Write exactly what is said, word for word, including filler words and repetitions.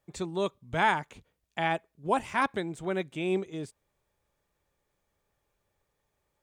to look back at what happens when a game is